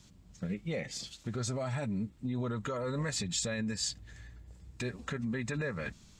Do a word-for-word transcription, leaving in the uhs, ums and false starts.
Yes, because if I hadn't, you would have got a message saying this couldn't be delivered.